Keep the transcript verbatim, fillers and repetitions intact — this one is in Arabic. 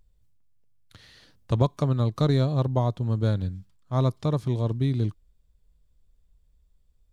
تبقى من القرية أربعة مبان على الطرف الغربي للقرية